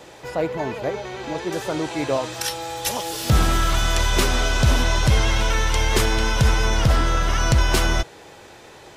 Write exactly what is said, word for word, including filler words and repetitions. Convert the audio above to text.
sight hounds, right? Mostly the Saluki dogs.